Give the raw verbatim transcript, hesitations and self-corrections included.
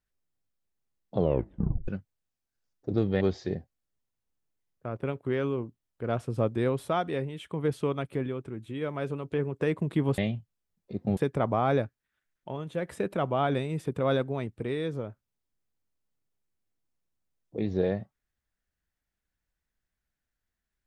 Olá, Pedro. Tudo bem com você? Tá tranquilo, graças a Deus. Sabe, a gente conversou naquele outro dia, mas eu não perguntei com que você Bem? E com trabalha. Onde é que você trabalha, hein? Você trabalha em alguma empresa? Pois é,